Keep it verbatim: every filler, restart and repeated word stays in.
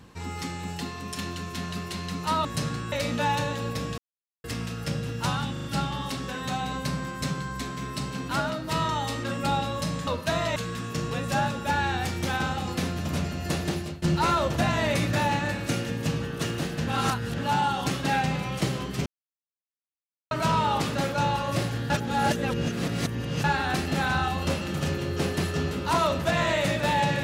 Oh, baby, I'm on the road. I'm on the road. Oh, baby, with a bad crowd. Oh, baby, not lonely. We're on the road. Bad crowd.